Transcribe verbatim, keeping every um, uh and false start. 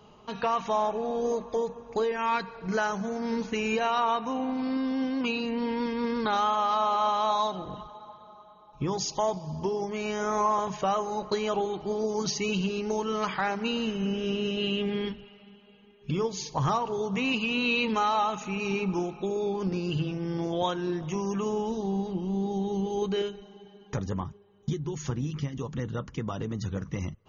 كفروا قطعت لهم ثياب من نار يصب من فوق رؤوسهم الحميم يصهر به ما في بطونهم والجلود। तर्जमा, ये दो फरीक हैं जो अपने रब के बारे में झगड़ते हैं।